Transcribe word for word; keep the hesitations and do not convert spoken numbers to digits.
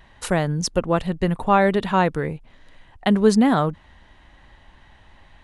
friends but what had been acquired at Highbury, and was now